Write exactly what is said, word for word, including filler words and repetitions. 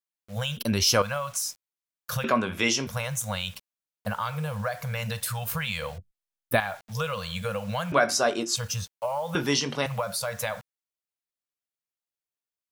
link in the show notes. Click on the Vision Plans link, and I'm going to recommend a tool for you that literally you go to one website, it searches all the Vision Plan websites at